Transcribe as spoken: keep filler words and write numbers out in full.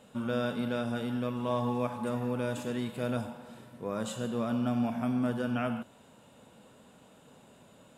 لا إله إلا الله وحده لا شريك له وأشهد أن محمدًا عبده